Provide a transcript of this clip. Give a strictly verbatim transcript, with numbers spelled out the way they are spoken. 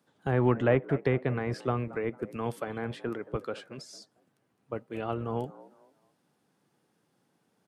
I would like to take a nice long break with no financial repercussions, but we all know